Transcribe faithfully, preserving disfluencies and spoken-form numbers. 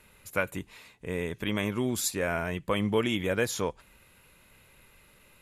stati eh, prima in Russia e poi in Bolivia, adesso